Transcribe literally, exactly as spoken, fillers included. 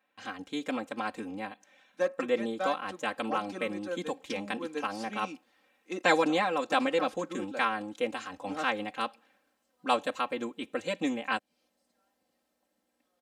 อาหารที่กำลังจะมาถึงเนี่ยประเด็นนี้ก็อาจจะกำลังเป็นที่ถกเถียงกันอีกครั้งนะครับแต่วันนี้เราจะไม่ได้มาพูดถึงการเกณฑ์ทหารของไทยนะครับเราจะพาไปดูอีกประเทศหนึ่งในอา